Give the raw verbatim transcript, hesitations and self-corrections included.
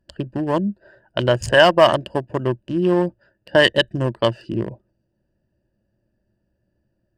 Tribuon al la serba antropologio kaj etnografio.